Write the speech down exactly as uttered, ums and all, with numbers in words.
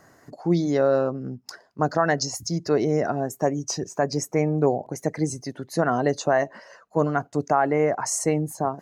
in cui eh, Macron ha gestito e eh, sta, dic- sta gestendo questa crisi istituzionale, cioè con una totale assenza